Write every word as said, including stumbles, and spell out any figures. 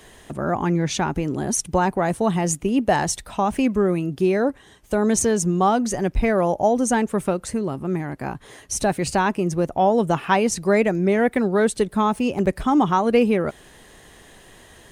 On your shopping list, Black Rifle has the best coffee brewing gear, thermoses, mugs, and apparel, all designed for folks who love America. Stuff your stockings with all of the highest grade American roasted coffee and become a holiday hero.